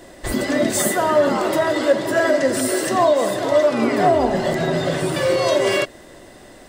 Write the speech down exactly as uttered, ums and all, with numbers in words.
Sound tender, tender soul. Oh no.